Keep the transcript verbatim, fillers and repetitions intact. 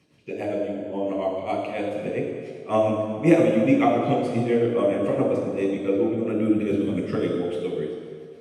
to have you on our podcast today. Um, we have a unique opportunity here um, in front of us today because what we're going to do today is we're going to trade war stories.